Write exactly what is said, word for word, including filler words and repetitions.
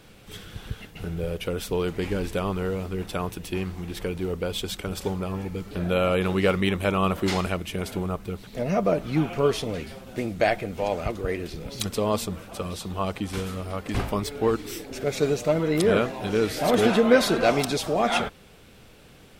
and uh, try to slow their big guys down. They're uh, they're a talented team. We just got to do our best, just kind of slow them down a little bit. And uh, you know, we got to meet them head on if we want to have a chance to win up there. And how about you personally being back involved? How great is this? It's awesome. It's awesome. Hockey's a hockey's a fun sport, especially this time of the year. Yeah, it is. How much did you miss it? I mean, just watching.